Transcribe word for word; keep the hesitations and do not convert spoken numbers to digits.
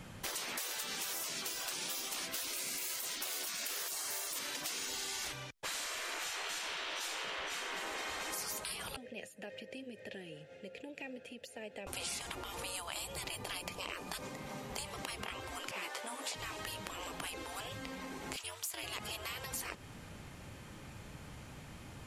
អ្នកស្ដាប់ជាទីមេត្រីនៅក្នុងកម្មវិធីផ្សាយតាមវិទ្យុរបស់ វី អូ អេ នៅរាត្រីថ្ងៃអាទិត្យទីยี่สิบเก้าខែធ្នូឆ្នាំยี่สิบยี่สิบสี่ខ្ញុំស្រីលក្ខិណានឹងសា